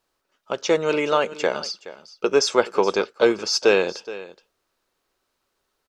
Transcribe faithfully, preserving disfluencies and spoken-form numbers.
I genuinely like jazz, but this record is oversteered.